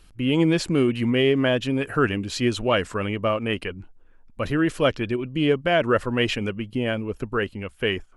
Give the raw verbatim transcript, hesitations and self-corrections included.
Being in this mood, you may imagine it hurt him to see his wife running about naked, but he reflected it would be a bad reformation that began with the breaking of faith.